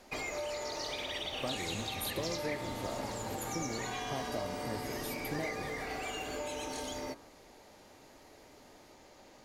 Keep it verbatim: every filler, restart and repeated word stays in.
Button install verify. Promote Python interface to network.